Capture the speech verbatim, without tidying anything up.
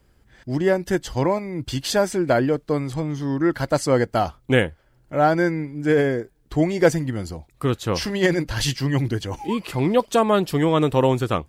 우리한테 저런 빅샷을 날렸던 선수를 갖다 써야겠다. 네. 라는 이제 동의가 생기면서 그렇죠. 추미애는 다시 중용되죠. 이 경력자만 중용하는 더러운 세상.